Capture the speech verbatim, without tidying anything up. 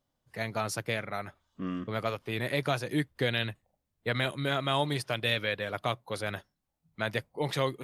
Ken kanssa kerran, mm. kun me katsottiin eka se ykkönen, ja me, me, mä omistan D V D:llä kakkosen. Mä en tiedä, onko se